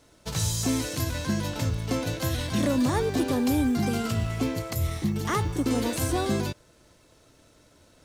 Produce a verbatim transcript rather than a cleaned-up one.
Románticamente a tu corazón.